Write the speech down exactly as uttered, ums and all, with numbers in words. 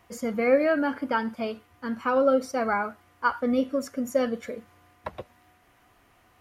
Saverio Mercadante and Paolo Serrao at the Naples Conservatory.